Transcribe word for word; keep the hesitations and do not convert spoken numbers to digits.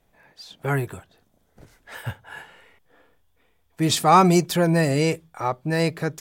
Yes, very good. Vishwamitra ne apne